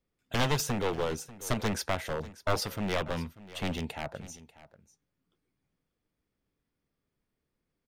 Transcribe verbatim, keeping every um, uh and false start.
Another single was Something Special, also from the album Changing Cabins.